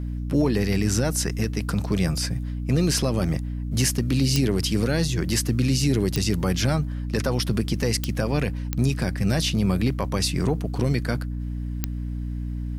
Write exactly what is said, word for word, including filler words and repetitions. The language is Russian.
поле реализации этой конкуренции. Иными словами, дестабилизировать Евразию, дестабилизировать Азербайджан для того, чтобы китайские товары никак иначе не могли попасть в Европу, кроме как